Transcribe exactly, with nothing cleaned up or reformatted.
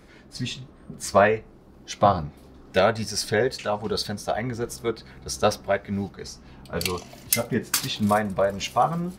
zwischen zwei Sparren. Da dieses Feld, da wo das Fenster eingesetzt wird, dass das breit genug ist. Also ich habe jetzt zwischen meinen beiden Sparren